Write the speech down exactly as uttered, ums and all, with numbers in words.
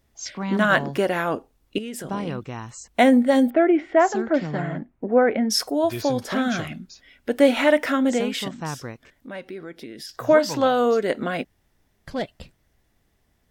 Scramble. Not get out easily. Biogas. And then thirty-seven percent were in school full-time, but they had accommodations. Social fabric. Might be reduced course load. It might... Click.